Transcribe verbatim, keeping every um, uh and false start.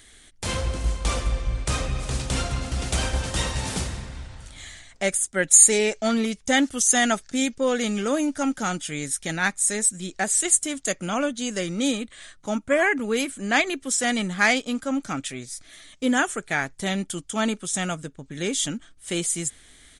Experts say only ten percent of people in low-income countries can access the assistive technology they need, compared with ninety percent in high-income countries. In Africa, ten to twenty percent of the population faces